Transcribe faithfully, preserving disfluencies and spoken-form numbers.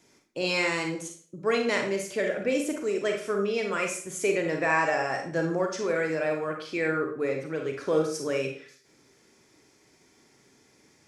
and bring that miscarriage. Basically, like for me in my s- the state of Nevada, the mortuary that I work here with really closely,